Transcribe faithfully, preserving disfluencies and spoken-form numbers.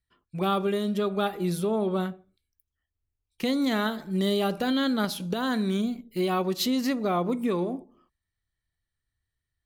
bwaburengyo bwa izooba. Kenya neyatana na Sudan eya bukiizi bwa buryo